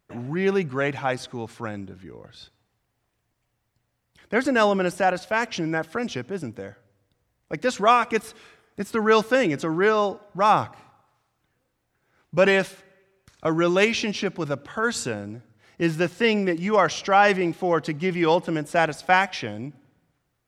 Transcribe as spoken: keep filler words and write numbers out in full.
really great high school friend of yours. There's an element of satisfaction in that friendship, isn't there? Like this rock, it's, it's the real thing. It's a real rock. But if a relationship with a person is the thing that you are striving for to give you ultimate satisfaction,